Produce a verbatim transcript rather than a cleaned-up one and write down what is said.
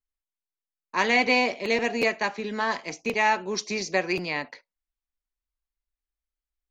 Hala ere, eleberria eta filma ez dira guztiz berdinak.